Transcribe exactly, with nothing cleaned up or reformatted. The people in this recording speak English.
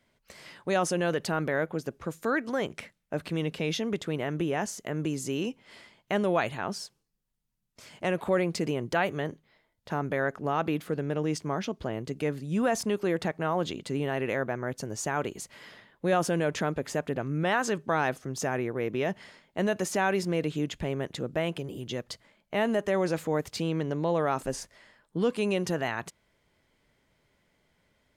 We also know that Tom Barrack was the preferred link of communication between M B S, M B Z, and the White House. And according to the indictment, Tom Barrack lobbied for the Middle East Marshall Plan to give U S nuclear technology to the United Arab Emirates and the Saudis. We also know Trump accepted a massive bribe from Saudi Arabia, and that the Saudis made a huge payment to a bank in Egypt, and that there was a fourth team in the Mueller office looking into that.